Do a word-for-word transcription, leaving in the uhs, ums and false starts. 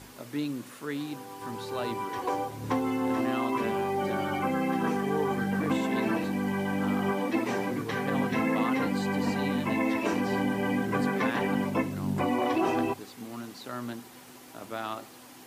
of being freed from slavery, and how that uh, before we're Christians, uh, we were held in bondage to sin and to its, to its path. You know, like this morning's sermon about